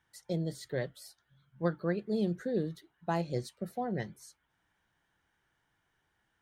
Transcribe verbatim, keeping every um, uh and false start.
in the scripts were greatly improved by his performance.